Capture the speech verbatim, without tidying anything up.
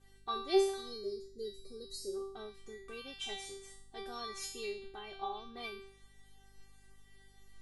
On this island lived Calypso of the braided tresses, a goddess feared by all men.